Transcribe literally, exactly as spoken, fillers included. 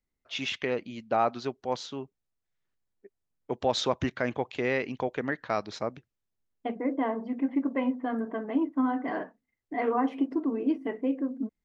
estatística e dados eu posso eu posso aplicar em qualquer em qualquer mercado, sabe? É verdade. O que eu fico pensando também são aquelas... Eu acho que tudo isso é feito